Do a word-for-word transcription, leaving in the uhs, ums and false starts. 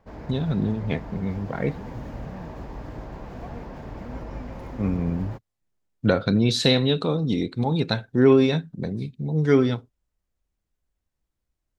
Nhớ hình như hạt vải. Ừm, đợt hình như xem nhớ có gì cái món gì ta, rươi á, bạn biết món rươi không?